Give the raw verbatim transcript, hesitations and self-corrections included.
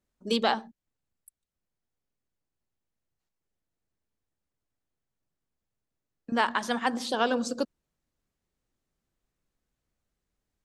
ليه بقى؟ لا، عشان محدش شغال له موسيقى.